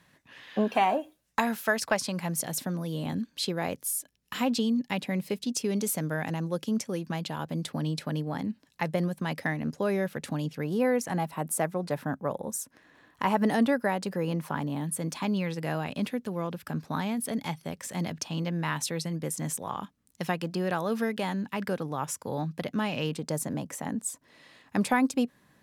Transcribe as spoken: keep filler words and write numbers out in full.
Okay. Our first question comes to us from Leanne. She writes, Hi, Jean. I turned fifty-two in December, and I'm looking to leave my job in twenty twenty-one. I've been with my current employer for twenty-three years, and I've had several different roles. I have an undergrad degree in finance, and ten years ago, I entered the world of compliance and ethics and obtained a master's in business law. If I could do it all over again, I'd go to law school, but at my age, it doesn't make sense. I'm trying to be